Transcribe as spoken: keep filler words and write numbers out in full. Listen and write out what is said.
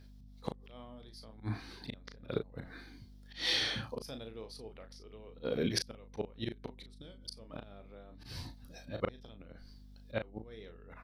korta liksom egentligen. Eller, och sen är det då sovdags och då eh, lyssnar jag på ljudbok just nu som är, eh, vad heter den nu? Aware.